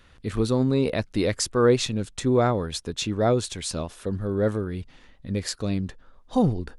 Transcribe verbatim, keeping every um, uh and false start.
It was only at the expiration of two hours that she roused herself from her reverie and exclaimed, "Hold!